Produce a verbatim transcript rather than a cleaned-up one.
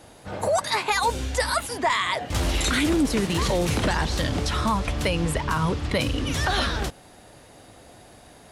Who the hell does that? I don't do the old-fashioned talk things out thing.